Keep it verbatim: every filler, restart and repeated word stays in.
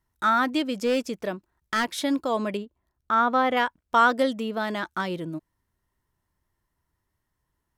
ആദ്യ വിജയചിത്രം action comedy Awara Pagal Deewana ആയിരുന്നു.